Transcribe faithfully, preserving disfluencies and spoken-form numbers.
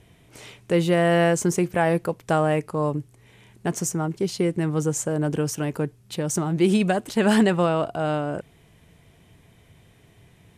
Takže jsem se jich právě jako ptala, jako na co se mám těšit, nebo zase na druhou stranu, jako čeho se mám vyhýbat třeba, nebo... Uh,